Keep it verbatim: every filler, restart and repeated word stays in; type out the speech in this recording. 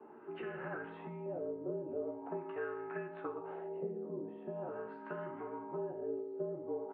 که هرچی اولا بگم به تو یه گوشه هستم و